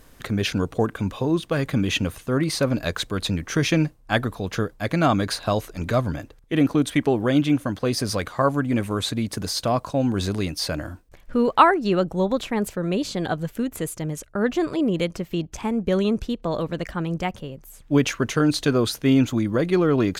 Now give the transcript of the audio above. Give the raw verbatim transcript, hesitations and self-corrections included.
Commission report composed by a commission of thirty-seven experts in nutrition, agriculture, economics, health, and government. It includes people ranging from places like Harvard University to the Stockholm Resilience Center, who argue a global transformation of the food system is urgently needed to feed ten billion people over the coming decades. Which returns to those themes we regularly